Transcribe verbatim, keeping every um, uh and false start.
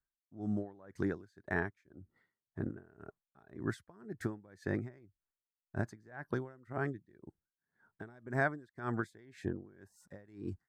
will more likely elicit action. And uh, I responded to him by saying, hey, that's exactly what I'm trying to do. And I've been having this conversation with Eddie